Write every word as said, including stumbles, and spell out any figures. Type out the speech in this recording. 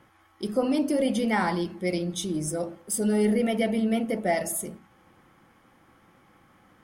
I commenti originali, per inciso, sono irrimediabilmente persi.